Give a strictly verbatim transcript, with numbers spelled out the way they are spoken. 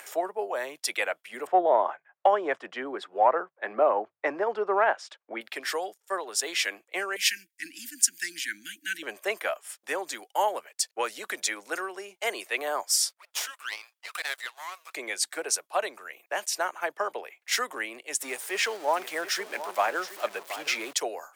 affordable way to get a beautiful lawn. All you have to do is water and mow, and they'll do the rest. Weed control, fertilization, aeration, and even some things you might not even think of. They'll do all of it, while you can do literally anything else. With TruGreen, you can have your lawn looking as good as a putting green. That's not hyperbole. TruGreen is the official lawn care treatment provider of the P G A Tour.